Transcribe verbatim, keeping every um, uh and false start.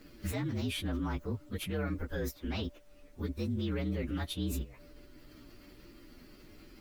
Examination of Michael, which Durham proposed to make, would then be rendered much easier.